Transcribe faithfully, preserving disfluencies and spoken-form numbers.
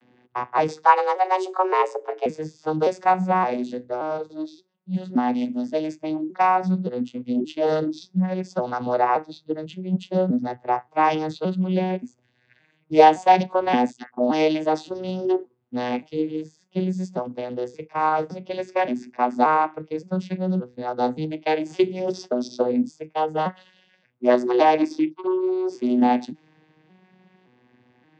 A história, na verdade, começa porque esses são dois casais de idosos. E os maridos, eles têm um caso durante vinte anos. Né? Eles são namorados durante vinte anos, né? Pra atrair as suas mulheres. E a série começa com eles assumindo, né? Que eles, que eles estão tendo esse caso e que eles querem se casar porque estão chegando no final da vida e querem seguir o seu sonho de se casar. E as mulheres ficam assim, né? Tipo,